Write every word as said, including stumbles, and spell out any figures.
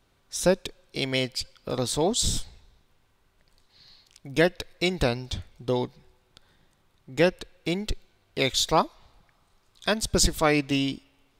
set image resource, get intent dot get int extra, and specify the